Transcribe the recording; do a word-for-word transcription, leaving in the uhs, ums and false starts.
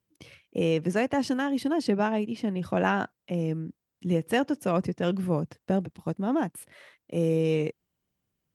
וזו הייתה השנה הראשונה שבה ראיתי שאני יכולה לייצר תוצאות יותר גבוהות, בהרבה פחות מאמץ.